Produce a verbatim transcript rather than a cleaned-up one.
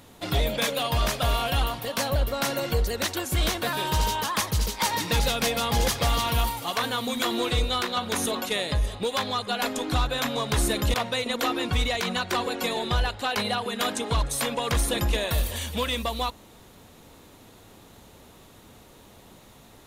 Imbeka wapala Tekale pala Jete vitu simba Ndega biba mupala Abana munyo mulinganga musoke Muba mwagala tukabe mwe museke Baine bwabe mbiri ayinaka weke Omala kalira we noti wakusimba oluseke Mulimba mwa